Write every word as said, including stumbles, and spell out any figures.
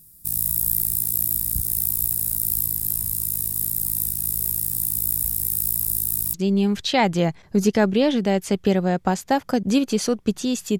В чаде. В декабре ожидается первая поставка девятисот пятидесяти